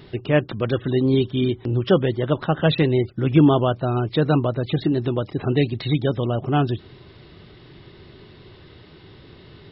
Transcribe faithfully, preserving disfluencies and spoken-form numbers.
The cat butterfly Nucha Jacob Kakashin, Lugima Bata, Chetan Bata, Chesin, and the Batandeki Tiki Jatola,